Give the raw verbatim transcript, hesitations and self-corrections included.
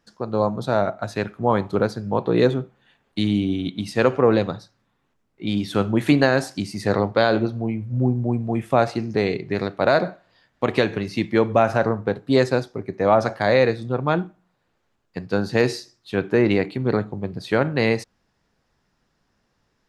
cuando vamos a hacer como aventuras en moto y eso, y, y cero problemas. Y son muy finas y si se rompe algo es muy, muy, muy, muy fácil de, de reparar, porque al principio vas a romper piezas, porque te vas a caer, eso es normal. Entonces, yo te diría que mi recomendación es